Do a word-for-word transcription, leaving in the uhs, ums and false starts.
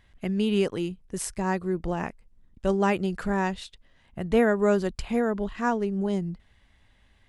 Immediately the sky grew black, the lightning crashed, and there arose a terrible howling wind.